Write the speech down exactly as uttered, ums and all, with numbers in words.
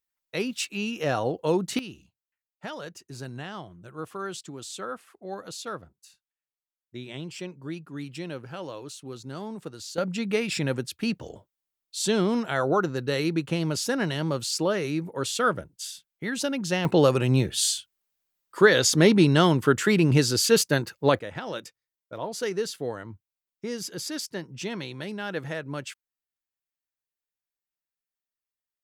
H E L O T. Helot is a noun that refers to a serf or a servant. The ancient Greek region of Hellas was known for the subjugation of its people. Soon, our word of the day became a synonym of slave or servant. Here's an example of it in use. Chris may be known for treating his assistant like a helot, but I'll say this for him. His assistant Jimmy may not have had much